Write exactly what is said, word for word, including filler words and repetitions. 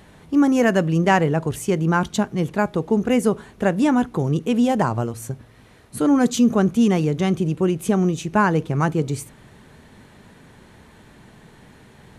in maniera da blindare la corsia di marcia nel tratto compreso tra via Marconi e via D'Avalos. Sono una cinquantina gli agenti di polizia municipale chiamati a gestire